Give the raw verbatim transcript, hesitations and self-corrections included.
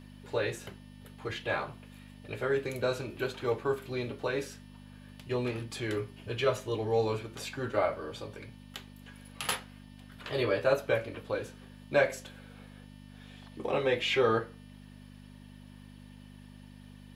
place, push down. And if everything doesn't just go perfectly into place, you'll need to adjust the little rollers with a screwdriver or something. Anyway, that's back into place. Next, you want to make sure